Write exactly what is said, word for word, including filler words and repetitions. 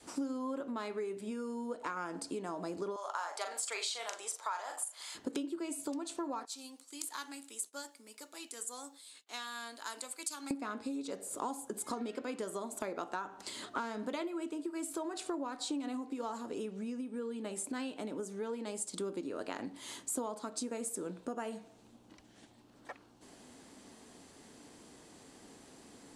include my review and, you know, my little uh, demonstration of these products. But thank you guys so much for watching. Please add my Facebook, Makeup by Dizzle, and um, don't forget to add my fan page. It's also it's called Makeup by Dizzle. Sorry about that. Um, but anyway, thank you guys so much for watching, and I hope you all have a really, really nice night. And it was really nice to do a video again. So I'll talk to you guys soon. Bye bye.